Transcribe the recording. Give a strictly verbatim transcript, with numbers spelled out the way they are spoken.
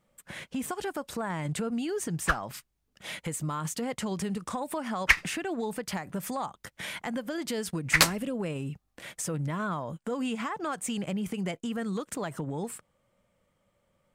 he thought of a plan to amuse himself. His master had told him to call for help should a wolf attack the flock, and the villagers would drive it away. So now, though he had not seen anything that even looked like a wolf,